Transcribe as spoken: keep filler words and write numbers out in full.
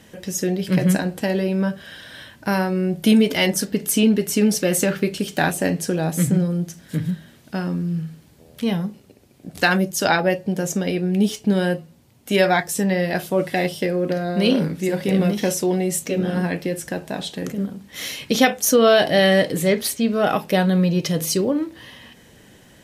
Persönlichkeitsanteile mhm. immer, ähm, die mit einzubeziehen, beziehungsweise auch wirklich da sein zu lassen mhm. und mhm. Ähm, ja. damit zu arbeiten, dass man eben nicht nur die erwachsene, erfolgreiche oder nee, wie auch immer Person ist, die genau. man halt jetzt gerade darstellt. Genau. Ich habe zur äh, Selbstliebe auch gerne Meditation.